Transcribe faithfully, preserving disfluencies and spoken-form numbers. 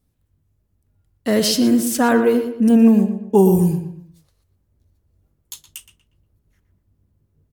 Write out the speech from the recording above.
Ẹṣin ń sáré nínú oòrùn.